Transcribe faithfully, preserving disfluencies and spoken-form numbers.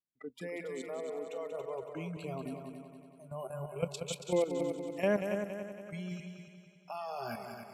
Potatoes, now that we're talking about Bean County, you know, and let's explore the F B I.